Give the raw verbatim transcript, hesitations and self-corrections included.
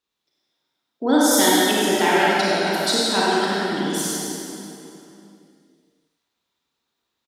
Wilson is the director of two public companies.